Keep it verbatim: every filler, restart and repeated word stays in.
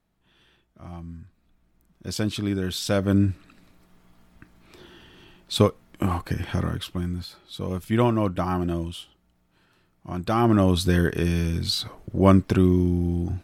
Um, essentially, there's seven. So, okay, how do I explain this? So if you don't know dominoes, on dominoes, there is one through